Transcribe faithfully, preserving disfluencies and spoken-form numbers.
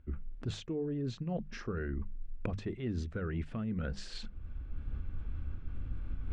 The story is not true, but it is very famous.